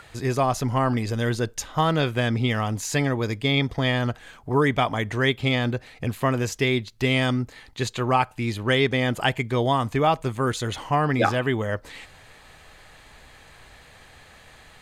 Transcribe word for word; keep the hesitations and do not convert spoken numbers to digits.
his awesome harmonies, and there's a ton of them here on Singer with a Game Plan, Worry About My Drake Hand, In Front of the Stage, Damn, Just to Rock These Ray-Bans. I could go on. Throughout the verse, there's harmonies yeah. everywhere.